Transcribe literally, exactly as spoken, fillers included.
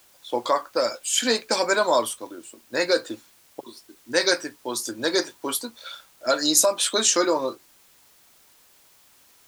sokakta sürekli habere maruz kalıyorsun. Negatif, pozitif, negatif, pozitif, negatif, pozitif. Yani insan psikolojisi şöyle onu